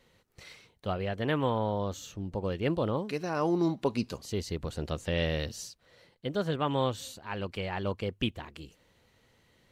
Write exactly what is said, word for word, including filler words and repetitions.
Todavía tenemos un poco de tiempo, ¿no? Queda aún un poquito. Sí, sí, pues entonces... Entonces vamos a lo que, a lo que pita aquí.